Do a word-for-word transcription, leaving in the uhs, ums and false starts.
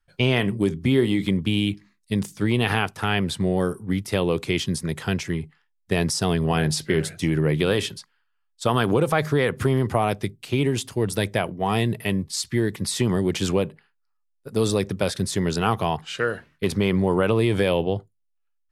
And with beer, you can be in three and a half times more retail locations in the country than selling wine and spirits due to regulations. So I'm like, what if I create a premium product that caters towards like that wine and spirit consumer, which is what, those are like the best consumers in alcohol. Sure. It's made more readily available.